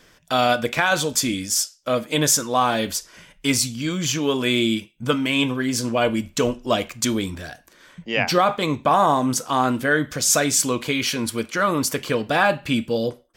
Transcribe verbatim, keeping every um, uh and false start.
uh, the casualties of innocent lives is usually the main reason why we don't like doing that. Yeah. Dropping bombs on very precise locations with drones to kill bad people